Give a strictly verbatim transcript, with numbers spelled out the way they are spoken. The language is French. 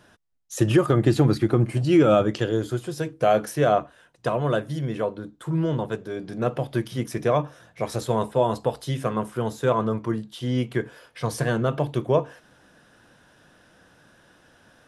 C'est dur comme question parce que comme tu dis, euh, avec les réseaux sociaux, c'est vrai que tu as accès à littéralement la vie, mais genre de tout le monde, en fait, de, de n'importe qui, et cetera. Genre, que ça soit un, fort, un sportif, un influenceur, un homme politique, euh, j'en sais rien, n'importe quoi.